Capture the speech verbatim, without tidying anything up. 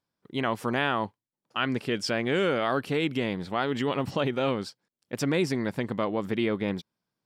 you know, for now, I'm the kid saying, ugh, arcade games. Why would you want to play those? It's amazing to think about what video games